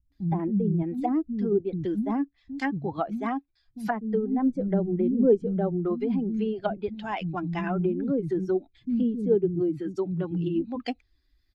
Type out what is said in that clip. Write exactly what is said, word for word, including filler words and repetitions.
tán tin nhắn rác, thư điện tử rác, các cuộc gọi rác. Phạt từ năm triệu đồng đến mười triệu đồng đối với hành vi gọi điện thoại quảng cáo đến người sử dụng khi chưa được người sử dụng đồng ý một cách